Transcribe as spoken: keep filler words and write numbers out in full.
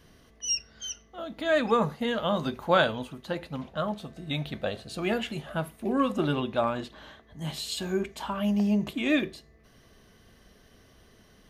Okay, well, here are the quails. We've taken them out of the incubator. So we actually have four of the little guys, and they're so tiny and cute.